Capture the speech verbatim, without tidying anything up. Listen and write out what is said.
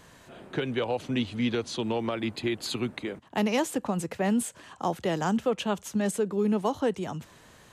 können wir hoffentlich wieder zur Normalität zurückkehren. Eine erste Konsequenz auf der Landwirtschaftsmesse Grüne Woche, die am